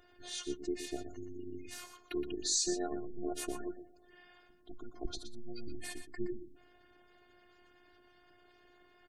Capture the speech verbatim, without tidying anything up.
souhaitez faire des photos de cerfs dans la forêt. Donc pour l'instant, je n'ai fait que